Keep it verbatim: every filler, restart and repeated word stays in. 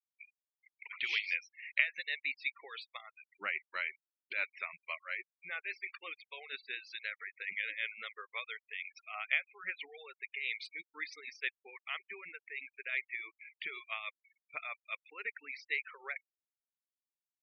doing this as an N B C correspondent. Right, right. That sounds about right. Now, this includes bonuses and everything, and, and a number of other things. Uh, as for his role at the game, Snoop recently said, quote, I'm doing the things that I do to uh, uh, uh, politically stay correct